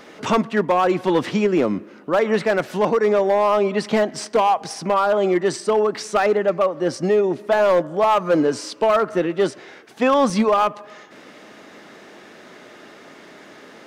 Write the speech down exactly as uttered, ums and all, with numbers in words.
pumped your body full of helium, right? You're just kind of floating along. You just can't stop smiling. You're just so excited about this newfound love and this spark that it just fills you up.